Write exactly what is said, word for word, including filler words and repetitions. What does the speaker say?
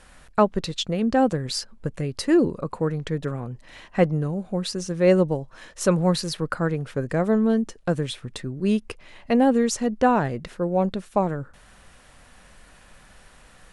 Alpatich named others, but they too, according to Dron, had no horses available. Some horses were carting for the government, others were too weak, and others had died for want of fodder.